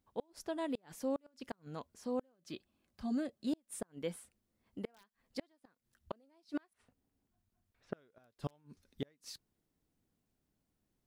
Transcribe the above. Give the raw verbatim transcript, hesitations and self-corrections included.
オーストラリア総領事館の総領事トム・イエツさんです。ではジョジョさんお願いします。So, uh, Tom Yates